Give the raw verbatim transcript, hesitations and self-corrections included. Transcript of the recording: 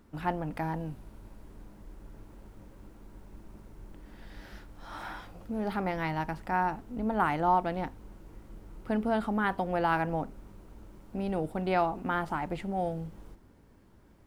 สำคัญเหมือนกันไม่รู้จะทำยังไงละกัสก้านี่มันหลายรอบแล้วเนี่ยเพื่อนๆเขามาตรงเวลากันหมดมีหนูคนเดียวมาสายไปชั่วโมง